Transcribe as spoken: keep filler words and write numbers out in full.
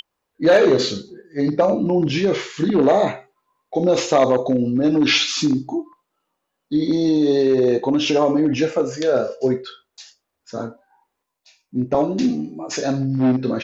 E é isso. Então, num dia frio lá, começava com menos cinco e quando chegava ao meio-dia fazia oito, sabe? Então, assim, é muito mais.